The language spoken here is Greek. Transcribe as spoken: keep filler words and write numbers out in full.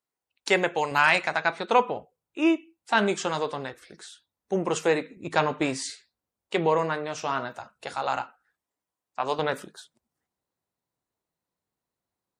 και με πονάει κατά κάποιο τρόπο, ή θα ανοίξω να δω το Netflix που μου προσφέρει ικανοποίηση και μπορώ να νιώσω άνετα και χαλαρά? Θα δω το Netflix.